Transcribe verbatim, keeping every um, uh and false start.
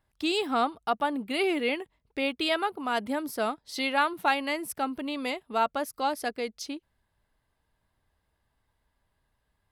की हम अपन गृह ऋण पेटीएमक माध्यमसँ श्रीराम फाइनेंस कम्पनी मे वापस कऽ सकैत छी?